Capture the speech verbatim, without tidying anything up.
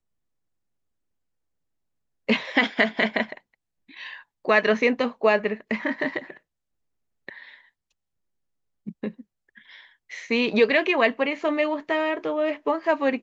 Cuatrocientos cuatro. Sí, yo creo que igual por eso me gustaba harto Bob Esponja,